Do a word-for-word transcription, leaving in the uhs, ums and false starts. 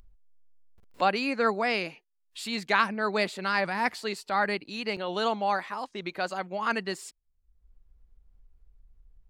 But either way, she's gotten her wish, and I've actually started eating a little more healthy because I've wanted to see